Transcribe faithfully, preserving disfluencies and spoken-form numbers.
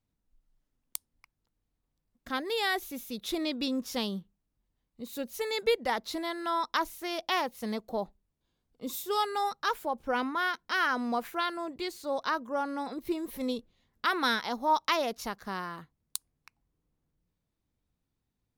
Kanea sisi twene bi nkyɛn. Nsutene bi da twene no ase ɛretene kɔ. Nsuo no afɔ prama a mmɔfra no di so agorɔ no mfimfini ama ɛhɔ ayɛ kyakaa.